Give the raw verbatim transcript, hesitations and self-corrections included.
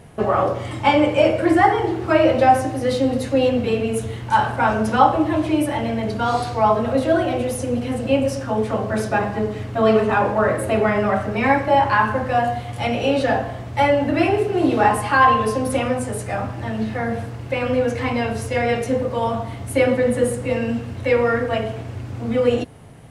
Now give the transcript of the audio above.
the world. And it presented quite a juxtaposition between babies uh, from developing countries and in the developed world, and it was really interesting because it gave this cultural perspective really without words. They were in North America, Africa, and Asia. And the baby from the U S, Hattie, was from San Francisco, and her family was kind of stereotypical San Franciscan. They were like really